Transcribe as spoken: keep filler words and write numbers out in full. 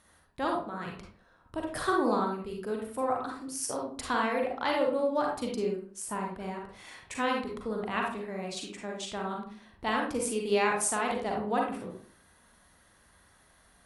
Don't mind, but come along and be good, for I'm so tired I don't know what to do, sighed Bab, trying to pull him after her as she trudged on, bound to see the outside of that wonderful